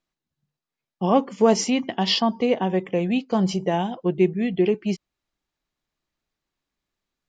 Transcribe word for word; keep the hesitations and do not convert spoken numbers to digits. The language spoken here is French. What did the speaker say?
Roch Voisine a chanté avec les huit candidats au début de l'épisode.